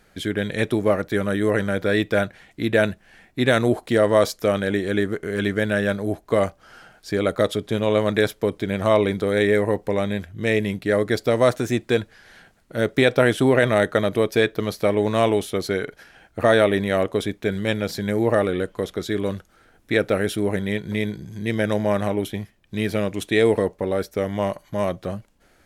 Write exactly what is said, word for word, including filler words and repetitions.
etuvartiona juuri näitä idän, idän, idän uhkia vastaan, eli, eli, eli Venäjän uhkaa. Siellä katsottiin olevan despoottinen hallinto, ei eurooppalainen meininki. Ja oikeastaan vasta sitten Pietarin suuren aikana tuhatseitsemänsataaluvun alussa se rajalinja alkoi sitten mennä sinne Uralille, koska silloin Pietari suuri niin, niin nimenomaan halusi niin sanotusti eurooppalaistaa ma- maataan.